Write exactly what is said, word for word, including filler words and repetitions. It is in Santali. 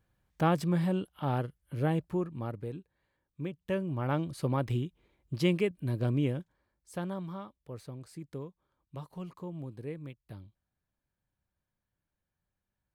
ᱛᱟᱡᱢᱚᱦᱚᱞ ᱟᱨ ᱨᱟᱭᱯᱩᱨ ᱢᱟᱨᱵᱮᱞ ᱢᱤᱫᱴᱟᱝ ᱢᱟᱲᱟᱝ ᱥᱚᱢᱟᱫᱷᱤ ᱡᱮᱜᱮᱫ ᱱᱟᱜᱟᱢᱤᱭᱟᱹ ᱥᱟᱱᱟᱢᱟᱜ ᱯᱨᱚᱥᱚᱝᱥᱤᱛᱚ ᱵᱟᱠᱷᱳᱞ ᱠᱚ ᱢᱩᱫᱽᱨᱮ ᱢᱤᱫᱴᱟᱝ ᱾